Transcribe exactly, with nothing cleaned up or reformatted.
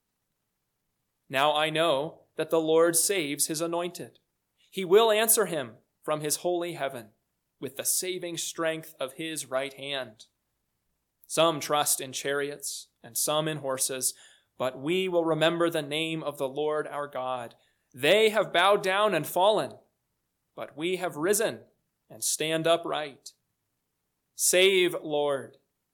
Now I know that the Lord saves his anointed. He will answer him from his holy heaven with the saving strength of his right hand. Some trust in chariots and some in horses, but we will remember the name of the Lord our God. They have bowed down and fallen, but we have risen and stand upright. Save, Lord,